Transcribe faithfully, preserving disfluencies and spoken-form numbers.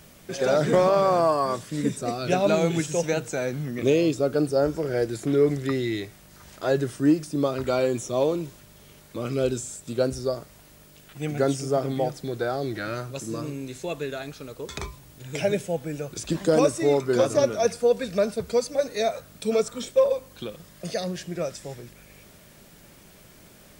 Ja, viel gezahlt. Ja, blaue muss es wert sein. Genau. Nee, ich sag ganz einfach, das sind irgendwie alte Freaks, die machen geilen Sound, machen halt das, die ganze Sache. Die ganze Sache macht's modern, gell? Was die sind die Vorbilder eigentlich schon, der Kopf? Keine Vorbilder. Es gibt keine Kossi, Vorbilder. Kossi hat als Vorbild Manfred Kossmann, er Thomas Guschbauer. Klar. Ich Armin Schmitter als Vorbild.